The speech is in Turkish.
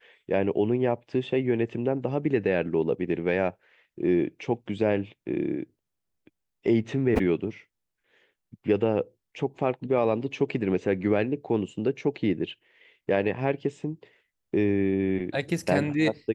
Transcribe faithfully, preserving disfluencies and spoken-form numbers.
Yani onun yaptığı şey yönetimden daha bile değerli olabilir veya e, çok güzel e, eğitim veriyordur ya da çok farklı bir alanda çok iyidir. Mesela güvenlik konusunda çok iyidir. Yani herkesin e, Herkes ben kendi hayatta